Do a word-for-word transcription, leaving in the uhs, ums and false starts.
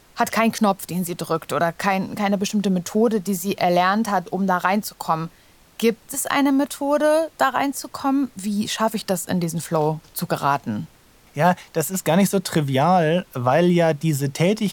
hat keinen Knopf, den sie drückt oder kein, keine bestimmte Methode, die sie erlernt hat, um da reinzukommen. Gibt es eine Methode, da reinzukommen? Wie schaffe ich das, in diesen Flow zu geraten? Ja, das ist gar nicht so trivial, weil ja diese Tätigkeit